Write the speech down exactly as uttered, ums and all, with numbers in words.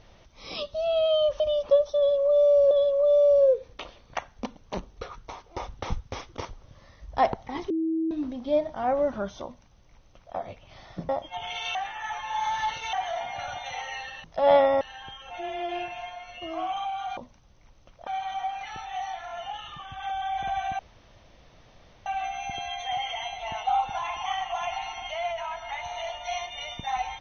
Yay! Feliz Cookie! Woo! Woo! Alright, as we begin our rehearsal. Alright. Uh, uh,